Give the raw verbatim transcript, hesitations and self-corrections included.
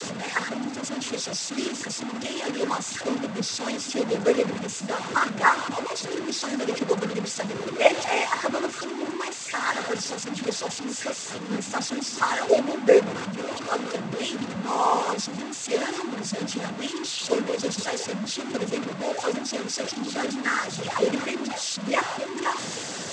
Muitas notícias físicas têm animação de missões de deliveries da paga. Algumas missões de deliveries da delivery acabam ficando mais caras para as diversões físicas em estações para o modelo. Também nós venceramos antigamente sobre as estações sentindo, por exemplo, fazendo serviços de jardinagem, alimentos e a